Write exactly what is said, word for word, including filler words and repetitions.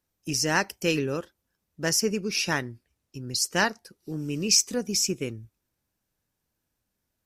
Isaac Taylor va ser dibuixant i, més tard, un ministre dissident.